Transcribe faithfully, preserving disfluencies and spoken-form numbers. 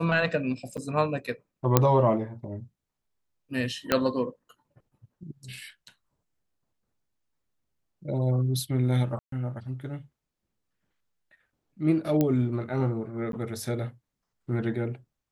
هم يعني كانوا محفظينها لنا كده. طب ادور عليها. تمام. ماشي، يلا دور. آه بسم الله الرحمن الرحيم كده. مين أول من آمن بالر- بالرسالة من الرجال؟